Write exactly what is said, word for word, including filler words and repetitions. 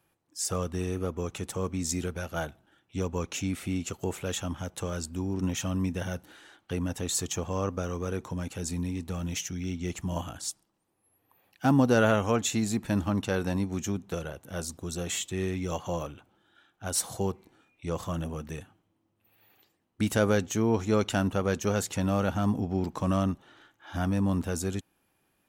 ساده و با کتابی زیر بغل یا با کیفی که قفلش هم حتی از دور نشان می‌دهد قیمتش سه چهار برابر کمک هزینه دانشجویی یک ماه است. اما در هر حال چیزی پنهان کردنی وجود دارد، از گذشته یا حال، از خود یا خانواده. بی توجه یا کم توجه از کنار هم عبور کنان، همه منتظر